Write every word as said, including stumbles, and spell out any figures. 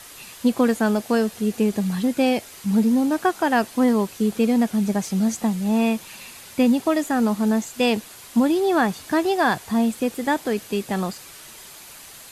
ニコルさんの声を聞いていると、まるで森の中から声を聞いているような感じがしましたね。で、ニコルさんのお話で、森には光が大切だと言っていたの、